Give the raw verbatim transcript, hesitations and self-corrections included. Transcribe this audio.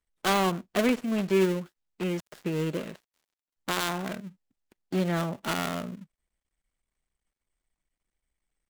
um, everything we do is creative. Um, you know, um,